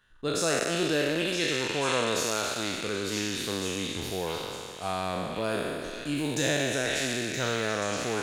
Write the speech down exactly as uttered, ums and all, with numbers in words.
Looks like Evil Dead, we didn't get to report on this last week, but it was news from the week before. Um, but Evil Dead has actually been coming out on four